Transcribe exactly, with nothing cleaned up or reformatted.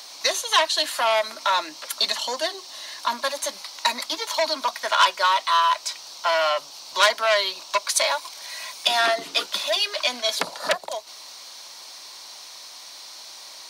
This is actually from um, Edith Holden, um, but it's a, an Edith Holden book that I got at a library book sale, and it came in this purple